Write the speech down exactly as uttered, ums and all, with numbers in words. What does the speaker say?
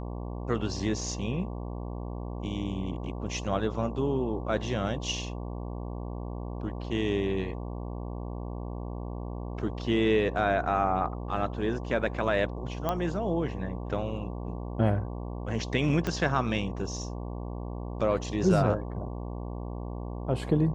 produzir assim e, e continuar levando adiante, porque porque a, a, a natureza que é daquela época continua a mesma hoje, né? Então é. a gente tem muitas ferramentas para utilizar. É, cara. Acho que ele